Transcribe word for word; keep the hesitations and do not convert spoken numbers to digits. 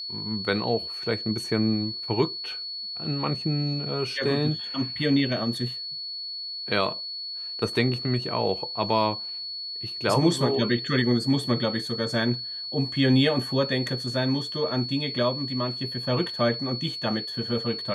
wenn auch vielleicht ein bisschen verrückt an manchen äh, Ja gut, das Stellen. haben Pioniere an sich. Ja, das denke ich nämlich auch. Aber ich Das glaube muss man, so, glaube ich, Entschuldigung, das muss man, glaube ich, sogar sein. Um Pionier und Vordenker zu sein, musst du an Dinge glauben, die manche für verrückt halten und dich damit für, für verrückt halten.